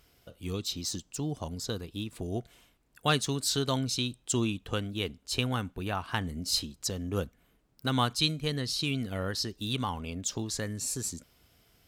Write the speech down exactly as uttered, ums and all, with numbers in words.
尤其是朱红色的衣服。外出吃东西注意吞咽，千万不要和人起争论。那么今天的幸运儿是乙卯年出生四十